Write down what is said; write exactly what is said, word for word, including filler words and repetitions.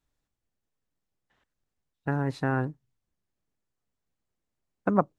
ใช่ใช่แล้วแบบ